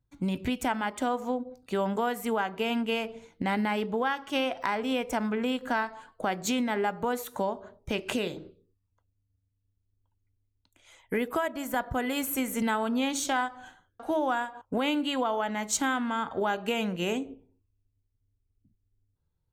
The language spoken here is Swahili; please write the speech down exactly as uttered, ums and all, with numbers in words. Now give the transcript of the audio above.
ni Peter Matovu, kiongozi wa genge, na naibu wake aliyetambulika kwa jina la Bosco pekee. Rekodi za polisi zinaonyesha kuwa wengi wa wanachama wa genge